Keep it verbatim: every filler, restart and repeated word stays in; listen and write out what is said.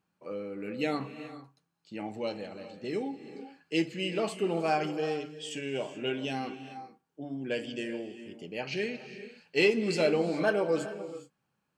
euh, le lien qui envoie vers la vidéo. Et puis, lorsque l'on va arriver sur le lien où la vidéo est hébergée, et nous allons malheureusement